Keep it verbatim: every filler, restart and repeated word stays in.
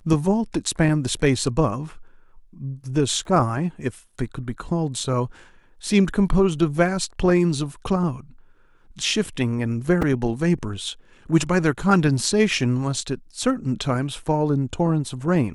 The vault that spanned the space above, the sky, if it could be called so, seemed composed of vast plains of cloud, shifting and variable vapors, which by their condensation must at certain times fall in torrents of rain.